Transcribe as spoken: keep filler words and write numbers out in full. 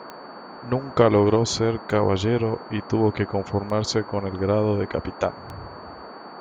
Nunca logró ser caballero y tuvo que conformarse con el grado de capitán.